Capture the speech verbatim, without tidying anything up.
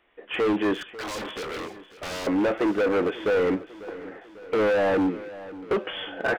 It changes constantly. Um, nothing's ever the same. And, oops,